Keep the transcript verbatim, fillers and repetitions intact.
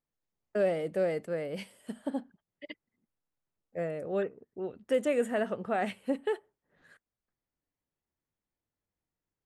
对对对，对我我对这个猜的很快。